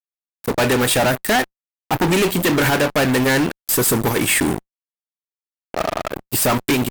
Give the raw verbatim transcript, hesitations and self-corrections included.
kepada masyarakat apabila kita berhadapan dengan sesebuah isu. Uh, di samping